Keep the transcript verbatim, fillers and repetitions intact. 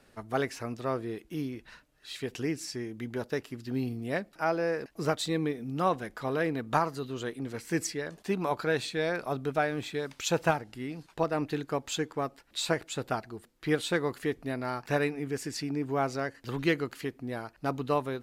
w Aleksandrowie i świetlicy, biblioteki w Dmininie, ale zaczniemy nowe, kolejne, bardzo duże inwestycje. W tym okresie odbywają się przetargi. Podam tylko przykład trzech przetargów. pierwszego kwietnia na teren inwestycyjny w Łazach, drugiego kwietnia na budowę